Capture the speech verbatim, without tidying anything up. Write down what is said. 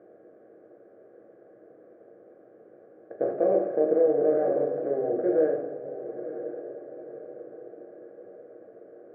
اختلف فترة ورجع مصر وكده.